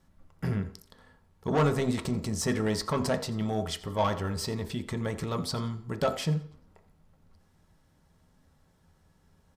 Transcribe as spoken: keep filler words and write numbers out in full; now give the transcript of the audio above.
But one of the things you can consider is contacting your mortgage provider and seeing if you can make a lump sum reduction.